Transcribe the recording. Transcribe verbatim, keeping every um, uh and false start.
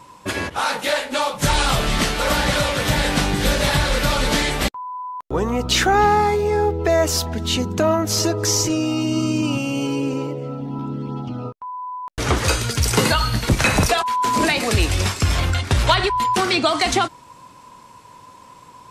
When you try your best but you don't succeed. Stop, stop playing with me. Why you with me? Go get your